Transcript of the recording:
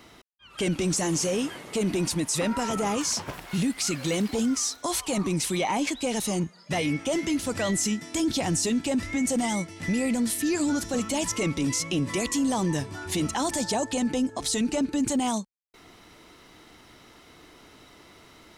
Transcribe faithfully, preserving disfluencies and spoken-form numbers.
Campings aan zee, campings met zwemparadijs, luxe glampings of campings voor je eigen caravan. Bij een campingvakantie denk je aan suncamp punt n l. Meer dan vierhonderd kwaliteitscampings in dertien landen. Vind altijd jouw camping op suncamp punt n l.